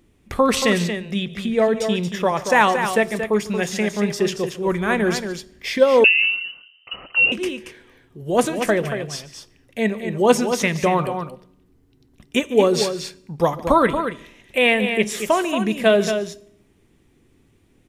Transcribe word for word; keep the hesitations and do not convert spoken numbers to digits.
person the P R team trots out, the second person the San Francisco forty-niners chose wasn't Trey Lance and wasn't Sam Darnold. It was Brock Purdy. And it's funny because